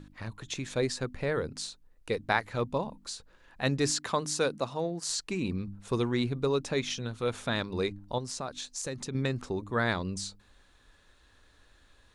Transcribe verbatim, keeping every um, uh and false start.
How could she face her parents, get back her box, and disconcert the whole scheme for the rehabilitation of her family on such sentimental grounds?